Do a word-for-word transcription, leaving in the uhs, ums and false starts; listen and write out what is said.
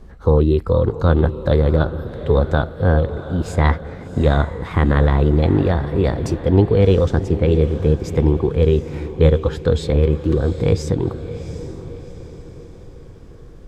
H J K:n kannattaja ja tuota, ä, isä ja hämäläinen ja, ja sitten niin kuin eri osat siitä identiteetistä niin kuin eri verkostoissa ja eri tilanteissa niin kuin